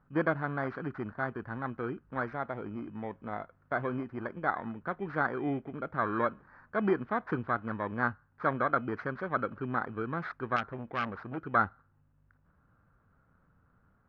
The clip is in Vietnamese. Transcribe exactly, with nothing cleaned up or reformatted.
Việc đặt hàng này sẽ được triển khai từ tháng năm tới. Ngoài ra tại hội nghị một tại hội nghị thì lãnh đạo các quốc gia e u cũng đã thảo luận các biện pháp trừng phạt nhằm vào Nga, trong đó đặc biệt xem xét hoạt động thương mại với Moscow thông qua một số nước thứ ba.